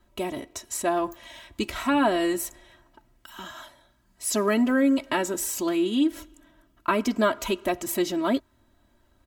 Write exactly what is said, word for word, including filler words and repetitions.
get it. So because uh, surrendering as a slave, I did not take that decision lightly.